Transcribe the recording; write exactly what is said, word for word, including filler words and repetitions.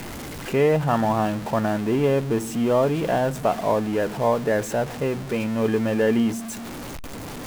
که هماهنگ کننده بسیاری از فعالیت‌ها در سطح بین‌المللی است.